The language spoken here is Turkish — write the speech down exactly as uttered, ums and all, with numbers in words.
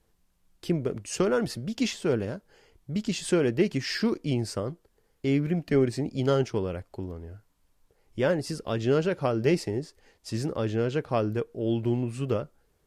Kim söyler misin? Bir kişi söyle ya. Bir kişi söyle, de ki şu insan evrim teorisini inanç olarak kullanıyor. Yani siz acınacak haldeyseniz sizin acınacak halde olduğunuzu da